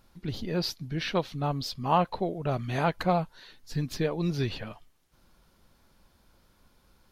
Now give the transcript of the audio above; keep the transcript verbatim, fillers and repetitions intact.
Vermutlich ersten Bischof namens Marco oder Merca sind sehr unsicher.